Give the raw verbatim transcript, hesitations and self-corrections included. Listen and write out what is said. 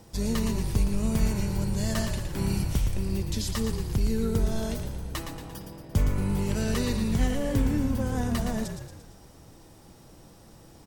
Anything or anyone that I could be, and it just wouldn't feel right. Never didn't have you by my side.